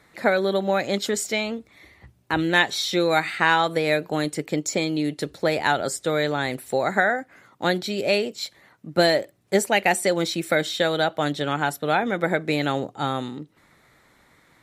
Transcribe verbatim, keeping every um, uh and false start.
her a little more interesting. I'm not sure how they are going to continue to play out a storyline for her on G H, but it's like I said when she first showed up on General Hospital. I remember her being on um,